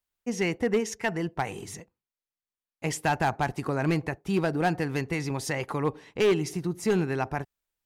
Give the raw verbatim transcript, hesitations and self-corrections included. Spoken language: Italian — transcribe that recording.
tedesca del paese. È stata particolarmente attiva durante il ventesimo secolo e l'istituzione della partita